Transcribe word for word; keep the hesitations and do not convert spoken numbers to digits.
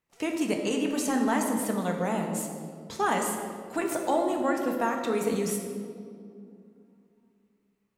fifty to eighty percent less than similar brands. Plus, Quince only works with factories that use